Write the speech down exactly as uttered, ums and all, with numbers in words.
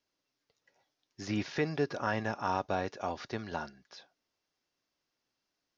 Sie findet eine Arbeit auf dem Land.